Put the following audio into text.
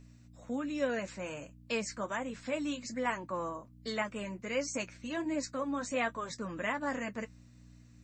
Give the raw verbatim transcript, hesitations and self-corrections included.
Julio F. Escobar y Félix Blanco, la que en tres secciones como se acostumbraba representar